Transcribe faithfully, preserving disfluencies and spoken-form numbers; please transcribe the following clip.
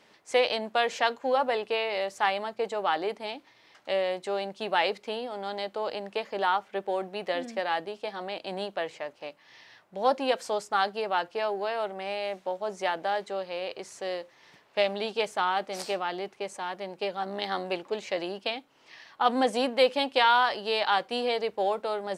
से इन पर शक हुआ, बल्कि साइमा के जो वालिद हैं, जो इनकी वाइफ थी, उन्होंने तो इनके ख़िलाफ़ रिपोर्ट भी दर्ज करा दी कि हमें इन्हीं पर शक है। बहुत ही अफसोसनाक ये वाक़या हुआ है और मैं बहुत ज़्यादा जो है इस फैमिली के साथ, इनके वालिद के साथ, इनके गम में हम बिल्कुल शरीक हैं। अब मज़ीद देखें क्या ये आती है रिपोर्ट और